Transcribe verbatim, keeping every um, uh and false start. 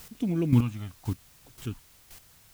흙도 물론 무너지겠고